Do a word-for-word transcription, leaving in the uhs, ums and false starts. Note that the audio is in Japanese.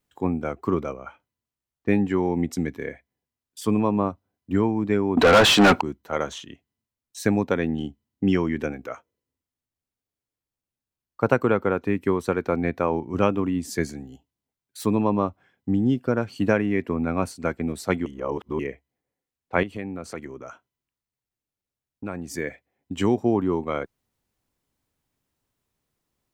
込んだ黒田は、天井を見つめて、そのまま両腕をだらしなく垂らし、背もたれに身を委ねた。片倉から提供されたネタを裏取りせずに、そのまま右から左へと流すだけの作業やをどえ、大変な作業だ。何せ情報量が